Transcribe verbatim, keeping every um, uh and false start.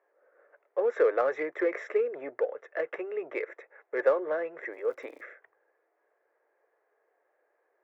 Also allows you to exclaim you bought a kingly gift without lying through your teeth.